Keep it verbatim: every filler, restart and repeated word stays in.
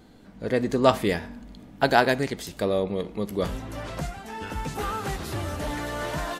Ready to Love ya. Agak-agak mirip sih kalau menurut gua.